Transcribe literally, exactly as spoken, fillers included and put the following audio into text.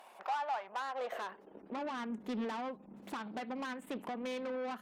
ก็อร่อยมากเลยค่ะเมื่อวานกินแล้วสั่งไปประมาณสิบกว่าเมนู